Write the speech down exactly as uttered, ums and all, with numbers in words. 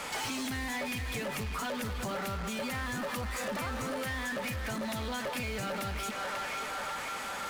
के भूखल पर दिया हो बबुआ दी कमल के रखी।